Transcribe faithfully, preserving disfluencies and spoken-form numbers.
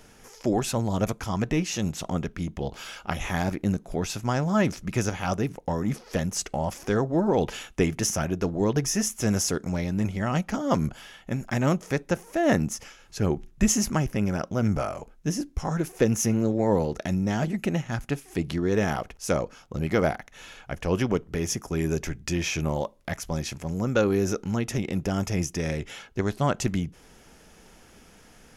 force a lot of accommodations onto people. I have in the course of my life because of how they've already fenced off their world. They've decided the world exists in a certain way, and then here I come, and I don't fit the fence. So this is my thing about limbo. This is part of fencing the world, and now you're going to have to figure it out. So let me go back. I've told you what basically the traditional explanation for limbo is. Let me tell you, in Dante's day, there were thought to be